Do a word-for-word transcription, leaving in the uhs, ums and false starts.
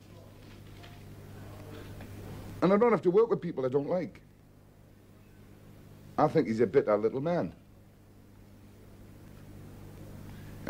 And I don't have to work with people I don't like. I think he's a bitter little man.